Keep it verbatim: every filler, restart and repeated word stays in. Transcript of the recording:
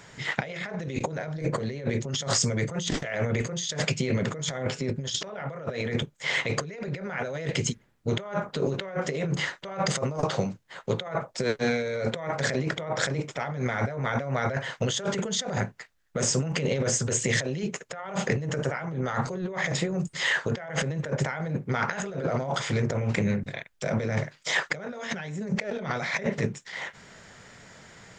أي حد بيكون قبل الكلية بيكون شخص ما بيكونش ما بيكونش شاف كتير، ما بيكونش عامل كتير، مش طالع بره دايرته. الكلية بتجمع دوائر كتير، وتقعد وتقعد ايه، تقعد تفنطهم، وتقعد آه، تقعد تخليك تقعد تخليك تتعامل مع ده ومع ده ومع ده، ومش شرط يكون شبهك، بس ممكن ايه، بس بس يخليك تعرف ان انت تتعامل مع كل واحد فيهم، وتعرف ان انت تتعامل مع اغلب المواقف اللي انت ممكن تقابلها. كمان لو احنا عايزين نتكلم على حتة